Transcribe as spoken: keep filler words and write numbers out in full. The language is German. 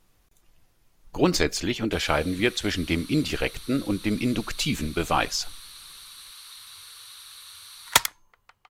Grundsätzlich unterscheiden wir zwischen dem indirekten und dem induktiven Beweis.